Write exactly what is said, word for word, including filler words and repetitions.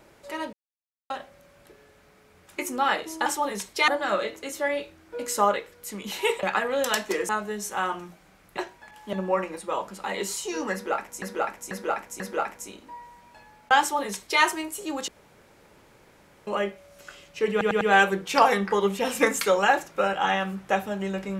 kind of, but it's nice. Last one is, I don't know, it, it's very exotic to me. Yeah, I really like this. I have this um in the morning as well, because I assume it's black tea. It's black tea. It's black tea. It's black tea. Last one is jasmine tea, which like sure you, you, you have a giant pot of jasmine still left, but I am definitely looking